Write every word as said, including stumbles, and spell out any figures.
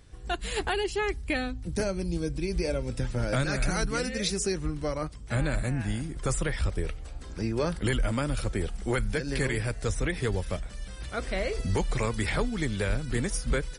أنا شاكة. أنت مني مدريدي أنا متفائل، لكن عاد ما ندري إيش يصير في المباراة. أنا عندي تصريح خطير. أيوة للأمانة خطير، وتذكري هالتصريح يا وفاء. أوكي. بكرة بحول الله بنسبة